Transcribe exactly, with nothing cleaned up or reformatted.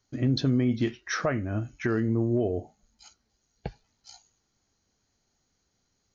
An intermediate trainer during the war.